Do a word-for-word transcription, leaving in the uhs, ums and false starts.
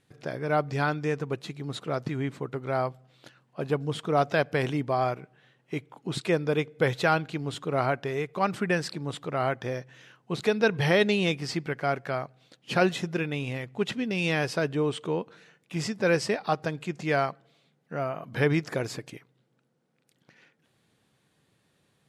अगर आप ध्यान दें तो बच्चे की मुस्कुराती हुई फोटोग्राफ, और जब मुस्कुराता है पहली बार, एक उसके अंदर एक पहचान की मुस्कुराहट है, एक कॉन्फिडेंस की मुस्कुराहट है, उसके अंदर भय नहीं है किसी प्रकार का, छल छिद्र नहीं है, कुछ भी नहीं है ऐसा जो उसको किसी तरह से आतंकित या भयभीत कर सके।